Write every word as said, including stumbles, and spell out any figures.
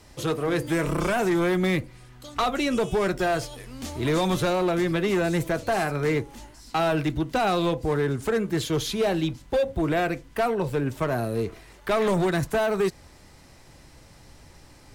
A través de Radio M, abriendo puertas, y le vamos a dar la bienvenida en esta tarde al diputado por el Frente Social y Popular, Carlos Del Frade. Carlos, buenas tardes.